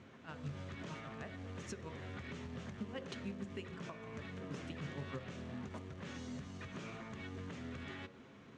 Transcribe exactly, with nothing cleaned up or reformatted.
Um, uh, so, what do you think are the overall